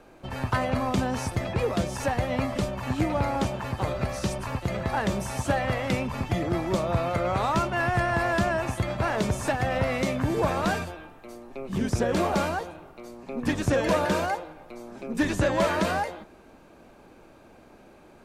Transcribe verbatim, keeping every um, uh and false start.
I am honest, you are saying you are honest. I am saying you are honest. I am saying what? You say what? Did you say what? Did you say what?